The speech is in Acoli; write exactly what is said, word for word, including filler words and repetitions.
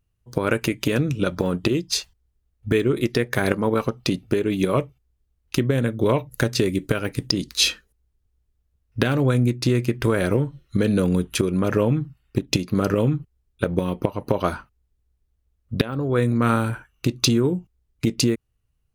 opore ki gin labongo tic, bedo i te kare ma weko tic bedo yot, ki bene gwok ka ce gipeke ki tic. Dano weng gitye ki twero me nongo cul marom pi tic marom labongo apoka poka. Dano weng ma gitiyo gitye